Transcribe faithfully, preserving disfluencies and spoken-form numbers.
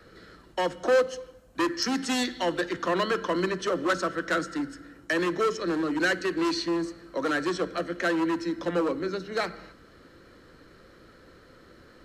of, quote, the Treaty of the Economic Community of West African States, and it goes on the United Nations, Organization of African Unity, Commonwealth. Mister Speaker,